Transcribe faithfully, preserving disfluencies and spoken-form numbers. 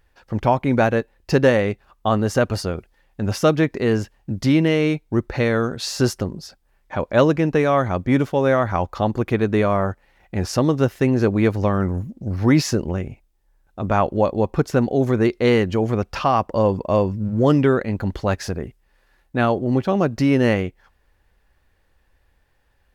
from talking about it today on this episode. And the subject is D N A repair systems. How elegant they are, how beautiful they are, how complicated they are, and some of the things that we have learned recently about what, what puts them over the edge, over the top of, of wonder and complexity. Now, when we're talking about D N A,